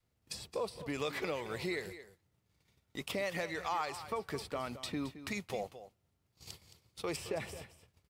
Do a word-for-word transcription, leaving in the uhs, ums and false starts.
You're supposed to be looking over here. You can't have your eyes focused on two people. So he says,